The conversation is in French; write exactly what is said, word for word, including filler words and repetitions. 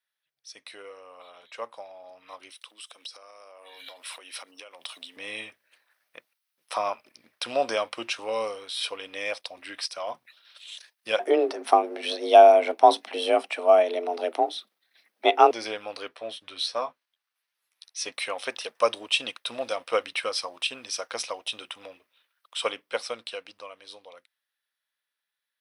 C'est que, euh, tu vois, quand on arrive tous comme ça, euh, dans le foyer familial, entre guillemets, enfin, tout le monde est un peu, tu vois, euh, sur les nerfs, tendu, et cetera. Il y a une, enfin, il y a, je pense, plusieurs, tu vois, éléments de réponse. Mais un des éléments de réponse de ça, c'est qu'en fait, il n'y a pas de routine et que tout le monde est un peu habitué à sa routine et ça casse la routine de tout le monde. Que ce soit les personnes qui habitent dans la maison dans laquelle